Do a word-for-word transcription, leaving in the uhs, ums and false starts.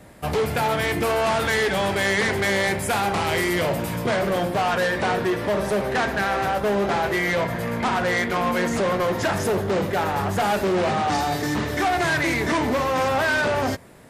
Appuntamento alle nove e mezza, ma io per non fare tardi forse ho cannato da Dio. Alle nove sono già sotto casa tua. Con mani, uh, uh, uh.